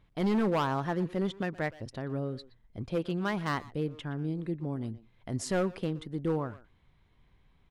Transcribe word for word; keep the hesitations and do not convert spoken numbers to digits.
And in a while, having finished my breakfast, I rose, and taking my hat, bade Charmian good morning, and so came to the door.